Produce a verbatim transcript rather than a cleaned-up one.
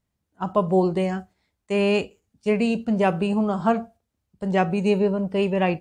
ਆਪਾਂ ਬੋਲਦੇ ਹਾਂ। ਅਤੇ ਜਿਹੜੀ ਪੰਜਾਬੀ ਹੁਣ ਹਰ ਪੰਜਾਬੀ ਦੇ ਵੀ ਕਈ ਵੈਰਾਈਟੀ